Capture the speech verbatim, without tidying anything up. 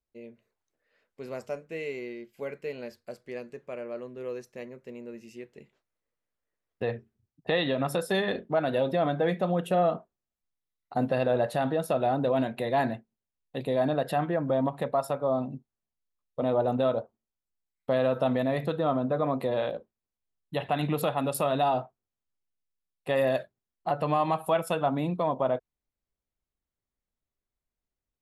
eh, pues bastante fuerte en la as- aspirante para el Balón de Oro de este año, teniendo diecisiete. Sí. Sí, yo no sé si, bueno, ya últimamente he visto mucho, antes de lo de la Champions, hablaban de, bueno, el que gane. El que gane la Champions, vemos qué pasa con, con el Balón de Oro. Pero también he visto últimamente como que ya están incluso dejando eso de lado, que ha tomado más fuerza el Lamine como para